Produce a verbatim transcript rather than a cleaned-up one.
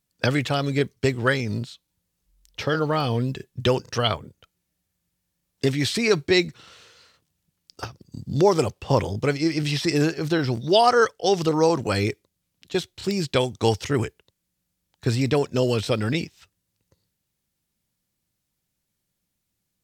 every time we get big rains, turn around, don't drown. If you see a big, more than a puddle, but if you, if you see, if there's water over the roadway, just please don't go through it because you don't know what's underneath.